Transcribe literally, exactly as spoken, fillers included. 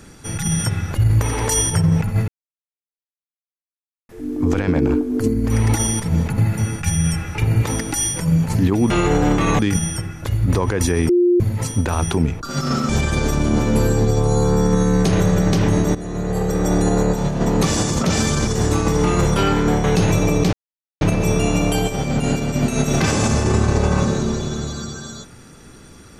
Vremena. Ljudi, događaji, datumi.